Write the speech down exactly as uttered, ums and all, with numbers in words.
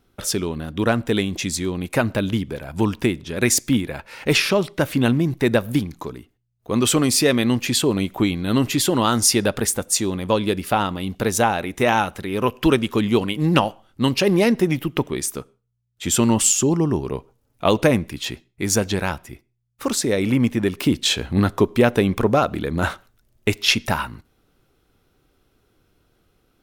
Barcellona, durante le incisioni, canta libera, volteggia, respira, è sciolta finalmente da vincoli. Quando sono insieme non ci sono i Queen, non ci sono ansie da prestazione, voglia di fama, impresari, teatri, rotture di coglioni. No, non c'è niente di tutto questo. Ci sono solo loro, autentici, esagerati. Forse ai limiti del kitsch, un'accoppiata improbabile, ma eccitante.